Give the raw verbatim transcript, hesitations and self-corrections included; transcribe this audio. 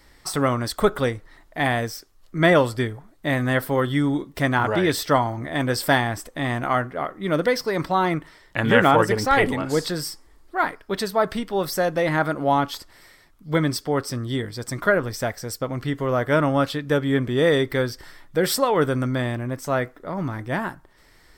testosterone as quickly as males do, and therefore you cannot right. be as strong and as fast, and are, are you know they're basically implying and you're not as exciting, painless. which is right, which is why people have said they haven't watched women's sports in years. It's incredibly sexist, but when people are like, I don't watch it W N B A because they're slower than the men, and it's like, oh my god.